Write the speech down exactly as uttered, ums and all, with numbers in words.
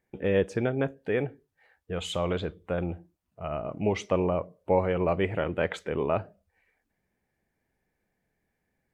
eetsinen nettiin, jossa oli sitten ää, mustalla pohjalla vihreällä tekstillä